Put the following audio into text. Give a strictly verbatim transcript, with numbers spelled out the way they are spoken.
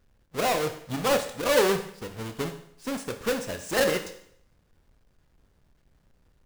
"Well, you must go," said Hurricane, "since the Prince has said it."